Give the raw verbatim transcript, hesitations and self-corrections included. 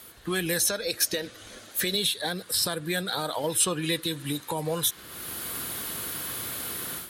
To a lesser extent, Finnish and Serbian are also relatively common.